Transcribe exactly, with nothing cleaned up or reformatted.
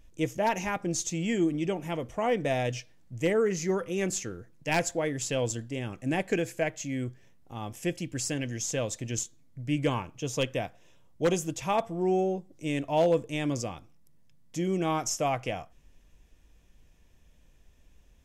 If that happens to you and you don't have a Prime badge, there is your answer. That's why your sales are down. And that could affect you. Um, fifty percent of your sales could just be gone, just like that. What is the top rule in all of Amazon? Do not stock out.